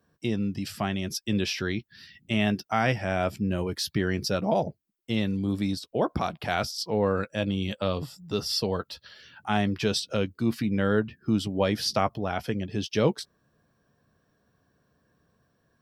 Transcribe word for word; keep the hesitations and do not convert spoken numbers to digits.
in the finance industry, and I have no experience at all in movies or podcasts or any of the sort. I'm just a goofy nerd whose wife stopped laughing at his jokes.